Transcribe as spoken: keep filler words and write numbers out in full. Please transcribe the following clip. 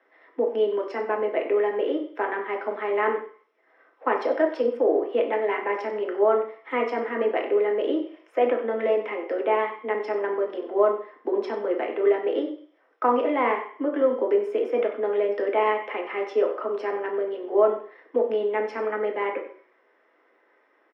một nghìn một trăm ba mươi bảy đô la Mỹ vào năm hai nghìn không trăm hai mươi lăm. Khoản trợ cấp chính phủ hiện đang là ba trăm nghìn won, hai trăm hai mươi bảy đô la Mỹ, sẽ được nâng lên thành tối đa năm trăm năm mươi nghìn won, bốn trăm mười bảy đô la Mỹ. Có nghĩa là mức lương của binh sĩ sẽ được nâng lên tối đa thành hai triệu không trăm năm mươi nghìn won, một nghìn năm trăm năm mươi ba đô la Mỹ.